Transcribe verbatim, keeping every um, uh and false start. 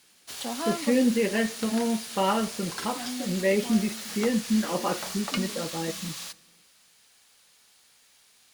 So führen Sie Restaurants, Bars und Pubs, in welchen die Studierenden auch aktiv mitarbeiten.